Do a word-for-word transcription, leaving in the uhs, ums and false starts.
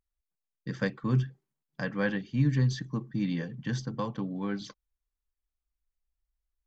If I could, I'd write a huge encyclopedia just about the words